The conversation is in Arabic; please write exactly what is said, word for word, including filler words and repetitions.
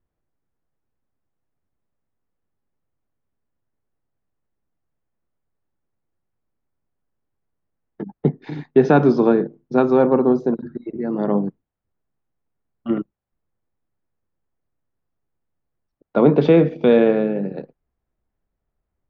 يا سعد الصغير، سعد الصغير برضه مثل فيه، يا نهار أبيض. مم. طب أنت شايف آه،